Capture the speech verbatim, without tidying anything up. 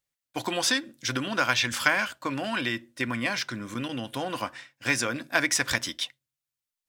Pour commencer, je demande à Rachel Frère comment les témoignages que nous venons d'entendre résonnent avec sa pratique.